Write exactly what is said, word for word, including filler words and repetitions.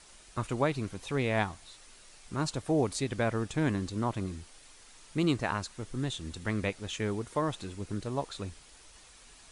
After waiting for three hours, Master Ford set about a return into Nottingham, meaning to ask for permission to bring back the Sherwood foresters with him to Locksley.